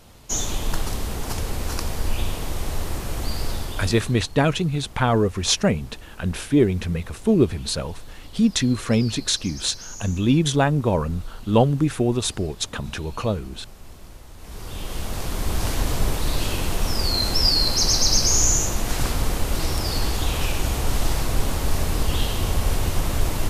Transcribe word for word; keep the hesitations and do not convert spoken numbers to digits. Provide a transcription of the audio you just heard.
As if misdoubting his power of restraint and fearing to make a fool of himself, he too frames excuse and leaves Llangorren long before the sports come to a close.